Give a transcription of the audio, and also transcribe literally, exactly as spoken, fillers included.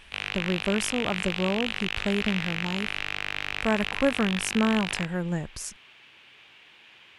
The reversal of the role he played in her life brought a quivering smile to her lips.